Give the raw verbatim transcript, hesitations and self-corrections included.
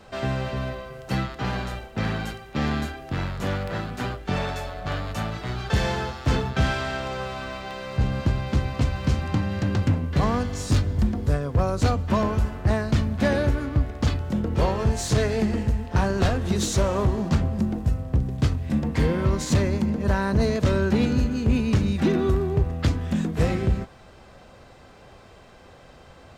Once there was a boy and girl. Boy said, I love you so. Girl said, I never leave you. They